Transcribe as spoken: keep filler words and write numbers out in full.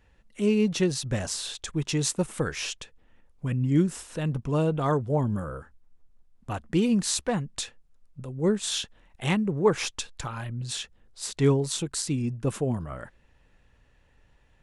Age is best, which is the first, when youth and blood are warmer. But being spent, the worse and worst times still succeed the former.